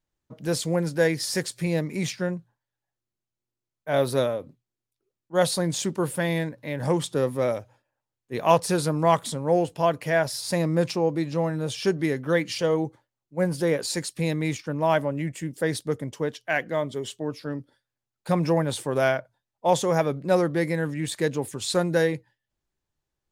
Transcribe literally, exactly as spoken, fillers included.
this Wednesday, six p.m. Eastern. As a wrestling super fan and host of uh, the Autism Rocks and Rolls podcast, Sam Mitchell will be joining us. Should be a great show. Wednesday at six p.m. Eastern, live on YouTube, Facebook, and Twitch at Gonzo Sports Room. Come join us for that. Also have another big interview scheduled for Sunday.